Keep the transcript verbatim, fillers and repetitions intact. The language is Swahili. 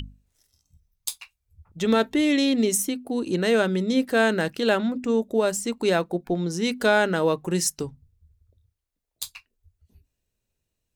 Jumapili ni siku inayoaminika na kila mtu kuwa siku ya kupumzika na Wakristo.